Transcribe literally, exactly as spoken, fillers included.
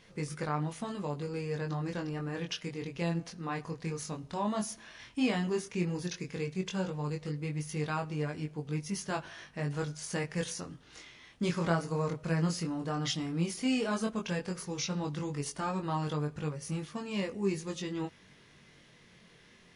Disgramofon vodili renomirani američki dirigent Michael Tilson Thomas i engleski muzički kritičar, voditelj B B C radija i publicista Edward Sekerson. Njihov razgovor prenosimo u današnjoj emisiji, a za početak slušamo drugi stav Mahlerove prve simfonije u izvođenju